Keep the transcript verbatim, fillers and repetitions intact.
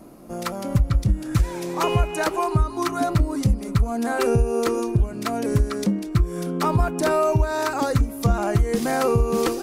I'm a devil, my muru, you wanna wanna I'm a tell where are you fire,